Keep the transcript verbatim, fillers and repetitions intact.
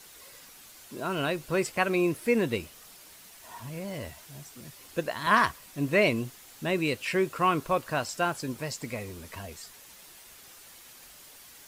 I don't know, Police Academy Infinity. Oh, yeah. That's, but, ah, and then maybe a true crime podcast starts investigating the case.